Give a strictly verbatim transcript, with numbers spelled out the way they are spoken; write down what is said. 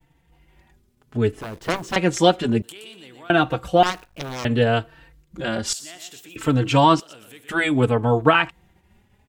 With uh, ten seconds left in the game, they run out the clock and uh, uh, snatch defeat from the jaws of victory with a miraculous